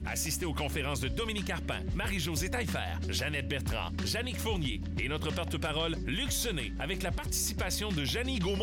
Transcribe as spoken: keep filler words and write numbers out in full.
Assistez aux conférences de Dominique Carpin, Marie-Josée Taillefer, Jeannette Bertrand, Jannick Fournier et notre porte-parole Luc Sené avec la participation de Jeannie Gaumont.